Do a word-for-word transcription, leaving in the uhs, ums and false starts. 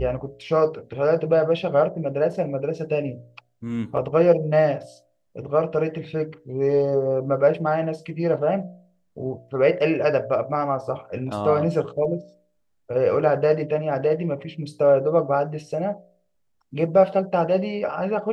يعني كنت شاطر، طلعت بقى يا باشا غيرت مدرسة لمدرسة تانية، امم. هتغير الناس، اتغير طريقة الفكر، إيه، ما بقاش معايا ناس كتيرة فاهم. و- فبقيت قليل الأدب بقى بمعنى صح، المستوى اه. نزل خالص. إيه، أولى إعدادي تانية إعدادي مفيش مستوى، يا دوبك بعدي السنة. جيت بقى في تالتة إعدادي عايز أخش